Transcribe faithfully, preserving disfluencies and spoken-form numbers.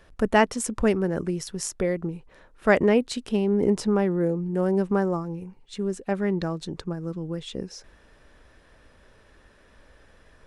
But that disappointment at least was spared me, for at night she came into my room, knowing of my longing. She was ever indulgent to my little wishes.